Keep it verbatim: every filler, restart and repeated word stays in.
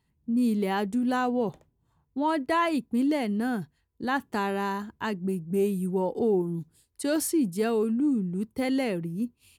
ní Ilẹ̀-Adúláwọ̀. Wọ́n dá ìpínlẹ̀ náà látara agbègbè ìwọ̀-oòrùn tí ó sì jẹ́ olú-ìlú tẹ́lẹ̀ rí.